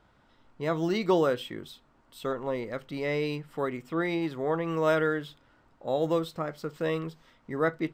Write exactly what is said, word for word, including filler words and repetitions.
You have legal issues. Certainly F D A, four eighty-threes, warning letters, all those types of things. Your reputation